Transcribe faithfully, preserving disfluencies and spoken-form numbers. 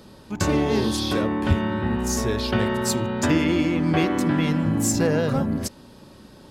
Osterpinze schmeckt zu Tee mit Minze.